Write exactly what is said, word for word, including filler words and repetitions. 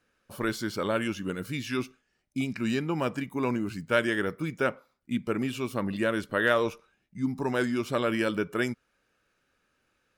Ofrece salarios y beneficios, incluyendo matrícula universitaria gratuita y permisos familiares pagados y un promedio salarial de treinta